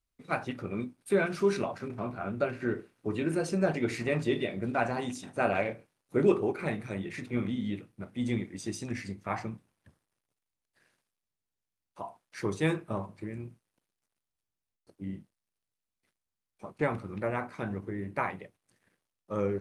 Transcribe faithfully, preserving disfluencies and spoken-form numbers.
话题可能虽然说是老生常谈，但是我觉得在现在这个时间节点，跟大家一起再来回过头看一看，也是挺有意义的。那毕竟有一些新的事情发生。好，首先啊，这边，一，好，这样可能大家看着会大一点。呃，